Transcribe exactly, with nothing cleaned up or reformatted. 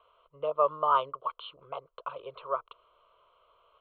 "Never mind what you meant," I interrupt.